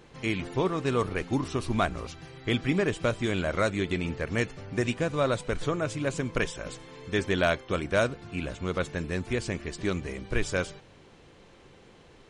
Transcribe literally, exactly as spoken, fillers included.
El Foro de los Recursos Humanos, el primer espacio en la radio y en Internet dedicado a las personas y las empresas, desde la actualidad y las nuevas tendencias en gestión de empresas,